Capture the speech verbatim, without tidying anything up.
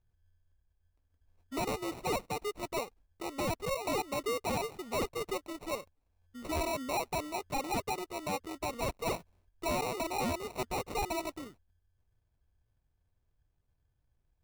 मेरे विश्वास नहीं थे कि नौकरी और नदी टाइम्स वस्तु के पीछे જ્યારે મેં તમને કરિયા તરીકે નોકરી પર રાખ્યો ત્યારે મને આની અપેક્ષા ન હતી.